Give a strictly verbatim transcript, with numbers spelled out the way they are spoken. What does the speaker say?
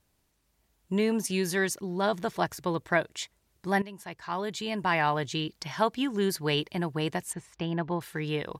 Noom's users love the flexible approach, blending psychology and biology to help you lose weight in a way that's sustainable for you.